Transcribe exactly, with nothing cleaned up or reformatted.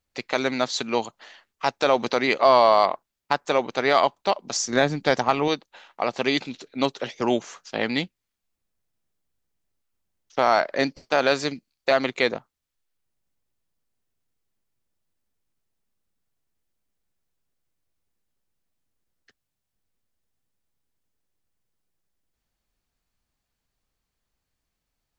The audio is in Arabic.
تتكلم نفس اللغة، حتى لو بطريقة حتى لو بطريقة أبطأ، بس لازم تتعود على طريقة نط- نطق الحروف، فاهمني؟ فأنت لازم تعمل كده.